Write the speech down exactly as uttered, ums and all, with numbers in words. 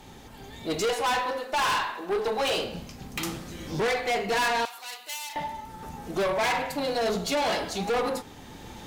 And just like with the thigh, with the wing, break that guy off like that. Go right between those joints. You go between